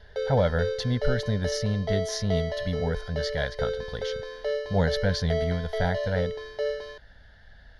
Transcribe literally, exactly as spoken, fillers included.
However, to me personally, the scene did seem to be worth undisguised contemplation, more especially in view of the fact that I had